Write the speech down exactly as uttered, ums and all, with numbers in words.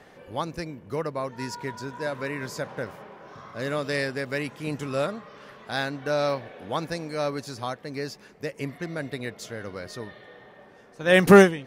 One thing good about these kids is they are very receptive. You know, they, they're very keen to learn. And uh, one thing uh, which is heartening is they're implementing it straight away. So, so they're improving.